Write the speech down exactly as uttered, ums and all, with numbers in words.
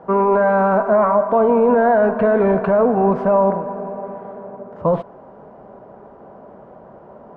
إنا أعطيناك الكوثر